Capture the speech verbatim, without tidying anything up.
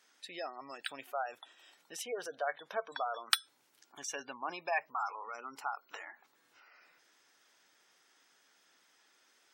Too young, I'm only twenty-five. This here is a Doctor Pepper bottle. It says the money back bottle right on top there.